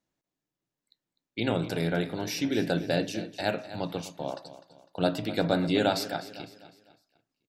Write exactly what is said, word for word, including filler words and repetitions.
Inoltre era riconoscibile dal badge Air Motorsport, con la tipica bandiera a scacchi.